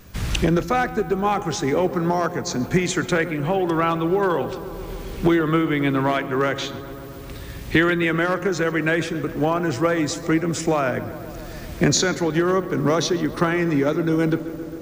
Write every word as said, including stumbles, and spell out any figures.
In the fact that democracy, open markets, and peace are taking hold around the world, we are moving in the right direction. Here in the Americas, every nation but one has raised freedom's flag. In Central Europe, in Russia, Ukraine, the other new independent